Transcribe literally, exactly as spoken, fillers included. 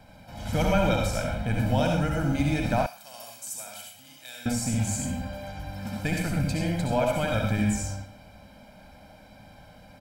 Go to my website at one river media dot com slash B M C C. Thanks for continuing to watch my updates.